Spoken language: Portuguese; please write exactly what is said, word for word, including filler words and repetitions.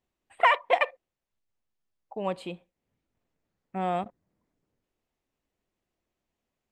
Conte. Ah,